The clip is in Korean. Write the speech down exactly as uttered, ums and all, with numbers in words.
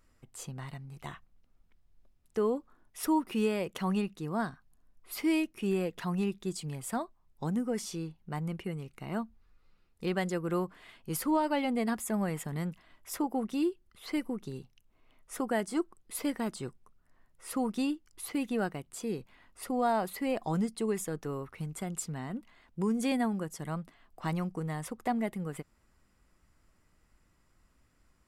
같이 말합니다. 또 소 귀의 경읽기와 쇠 귀의 경읽기 중에서 어느 것이 맞는 표현일까요? 일반적으로 소와 관련된 합성어에서는 소고기, 쇠고기, 소가죽, 쇠가죽, 소기, 쇠기와 같이 소와 쇠 어느 쪽을 써도 괜찮지만 문제에 나온 것처럼 관용구나 속담 같은 것에